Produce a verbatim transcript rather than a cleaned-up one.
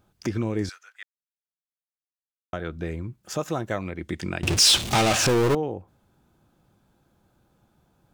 τη γνωρίζετε. Mario Dame. Θα ήθελα να κάνουν repeat οι Nuggets. Αλλά θεωρώ